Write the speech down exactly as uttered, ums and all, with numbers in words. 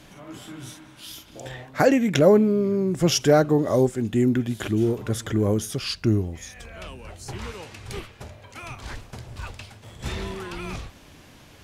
Halte die Klauenverstärkung auf, indem du die Klo, das Klohaus zerstörst.